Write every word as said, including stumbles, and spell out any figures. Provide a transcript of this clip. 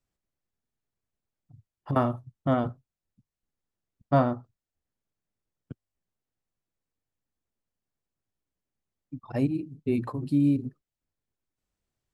हाँ हाँ हाँ। भाई देखो कि